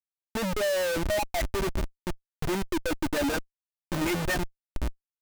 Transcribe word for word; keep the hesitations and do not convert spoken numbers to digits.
could uh, no activities bring people together to make them